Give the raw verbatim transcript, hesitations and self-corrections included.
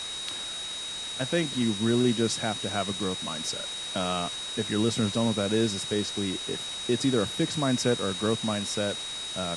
I think you really just have to have a growth mindset. Uh, if your listeners don't know what that is, it's basically, it, it's either a fixed mindset or a growth mindset. Uh,